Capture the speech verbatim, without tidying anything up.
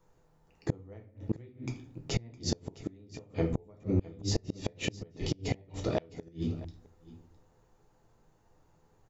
Correct. Great care is for killing job and providing happy satisfaction when taking care of the elderly.